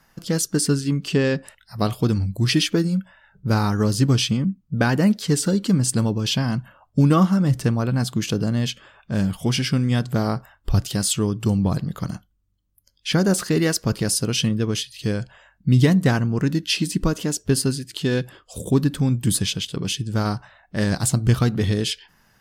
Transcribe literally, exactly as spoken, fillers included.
پادکست بسازیم که اول خودمون گوشش بدیم و راضی باشیم، بعدن کسایی که مثل ما باشن اونا هم احتمالاً از گوش دادنش خوششون میاد و پادکست رو دنبال میکنن. شاید از خیلی از پادکسترها شنیده باشید که میگن در مورد چیزی پادکست بسازید که خودتون دوستش داشته باشید و اصلا بخواید بهش